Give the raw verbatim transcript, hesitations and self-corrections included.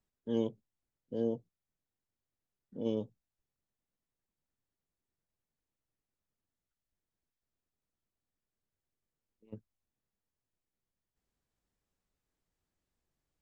مم. مم. مم.